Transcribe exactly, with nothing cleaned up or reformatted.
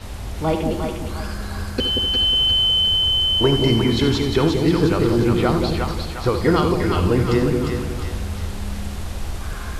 Like me. Like me. LinkedIn users don't visit other jobs, so if you're not looking on LinkedIn,